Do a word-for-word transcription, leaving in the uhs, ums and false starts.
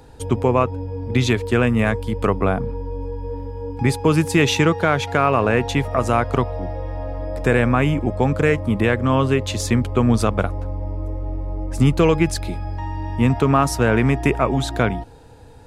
vstupovat, když je v těle nějaký problém. K dispozici je široká škála léčiv a zákroků, které mají u konkrétní diagnózy či symptomu zabrat. Zní to logicky, jen to má své limity a úskalí.